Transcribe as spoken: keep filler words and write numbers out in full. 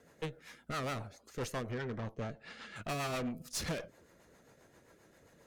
Oh, wow. First time hearing about that. Um,